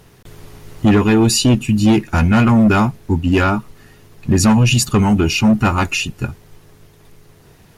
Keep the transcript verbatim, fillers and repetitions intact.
Il aurait aussi étudié à Nâlandâ, au Bihar, les enregistrements de Shantarakshita.